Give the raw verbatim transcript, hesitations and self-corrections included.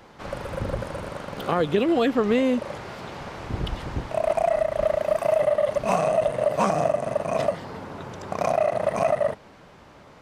All right, get him away from me.